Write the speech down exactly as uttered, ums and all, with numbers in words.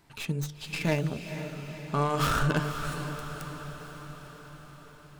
Actions channel. Uh,